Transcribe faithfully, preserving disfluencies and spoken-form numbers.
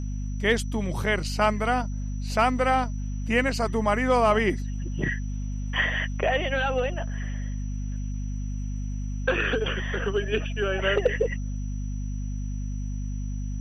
que es tu mujer Sandra. Sandra, tienes a tu marido David. Cari, enhorabuena. Buenísima, gracias.